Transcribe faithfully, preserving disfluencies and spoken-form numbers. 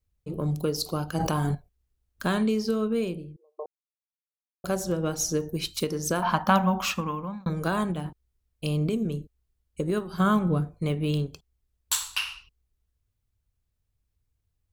mu kwezi kwa kataano kandi izooba eri abakazi babaasize kwihikiriza hatariho kushorora omu nganda, endimi, eby'obuhangwa n'ebindi.